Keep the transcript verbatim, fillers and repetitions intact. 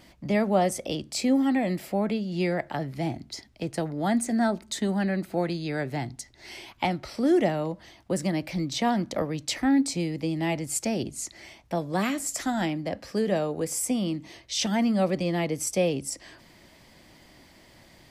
There was a two hundred forty year event. It's a once in a two hundred forty year event. And Pluto was going to conjunct or return to the United States. The last time that Pluto was seen shining over the United States